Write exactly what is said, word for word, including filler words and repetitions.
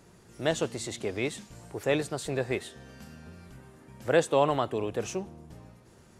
μέσω της συσκευής που θέλεις να συνδεθείς. Βρες το όνομα του router σου